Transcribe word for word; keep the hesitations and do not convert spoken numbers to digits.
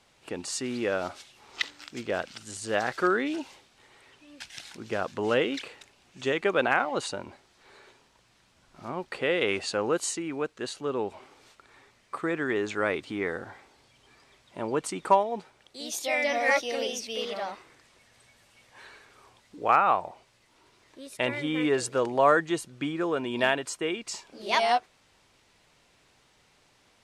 You can see uh, we got Zachary, we got Blake, Jacob, and Allison. Okay, so let's see what this little critter is right here. And what's he called? Eastern Hercules beetle. Wow. Eastern and he Hercules. is the largest beetle in the United States? Yep.